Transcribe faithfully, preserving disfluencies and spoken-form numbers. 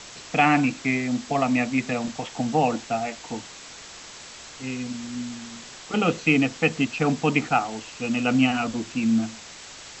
strani che un po' la mia vita è un po' sconvolta, ecco. Ehm, quello sì, in effetti c'è un po' di caos nella mia routine.